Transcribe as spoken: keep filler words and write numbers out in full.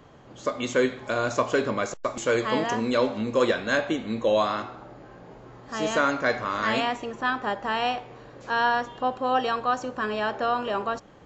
十二歲誒十歲同埋十二歲，咁仲有五個人咧，邊五個啊？先生太太。係啊，先生太太，誒、呃、婆婆兩個小朋友同兩個。